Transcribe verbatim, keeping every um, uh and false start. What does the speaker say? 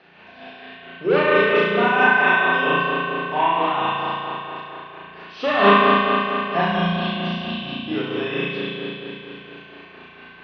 What is my outlook on life? Some have to hear things